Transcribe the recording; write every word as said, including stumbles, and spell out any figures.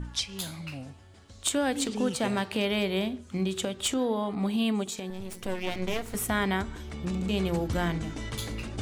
Chuo Kikuu cha Makerere ndicho chuo muhimu chenye historia ndefu sana nchini Uganda.